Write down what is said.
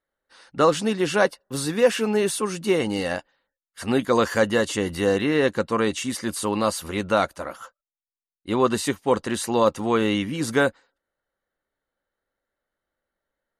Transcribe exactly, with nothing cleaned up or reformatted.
должны лежать взвешенные суждения, хныкала ходячая диарея, которая числится у нас в редакторах. Его до сих пор трясло от воя и визга,